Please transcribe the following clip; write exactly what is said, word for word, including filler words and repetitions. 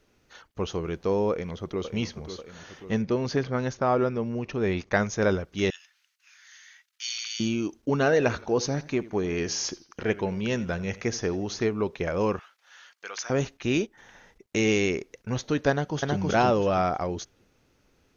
por sobre todo en nosotros mismos. Entonces me han estado hablando mucho del cáncer a la piel. Y una de las cosas que pues recomiendan es que se use bloqueador. Pero ¿sabes qué? Eh, no estoy tan acostumbrado a, a usar.